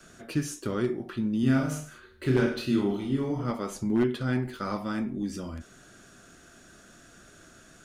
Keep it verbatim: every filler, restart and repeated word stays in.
Verkistoj opinias, ke la teorio havas multajn gravajn uzojn.